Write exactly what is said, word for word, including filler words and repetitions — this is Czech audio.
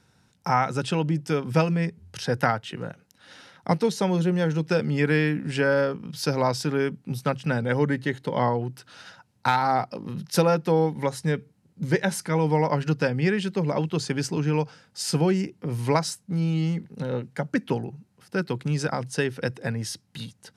a začalo být velmi přetáčivé. A to samozřejmě až do té míry, že se hlásily značné nehody těchto aut a celé to vlastně vyeskalovalo až do té míry, že tohle auto si vysloužilo svoji vlastní kapitolu v této knize Unsafe at Any Speed.